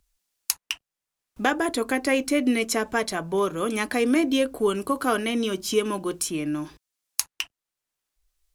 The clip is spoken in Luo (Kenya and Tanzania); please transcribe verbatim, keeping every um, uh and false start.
Baba to kata itedne chapat aboro nyaka imedie kuon koka one ni ochiemo gotieno.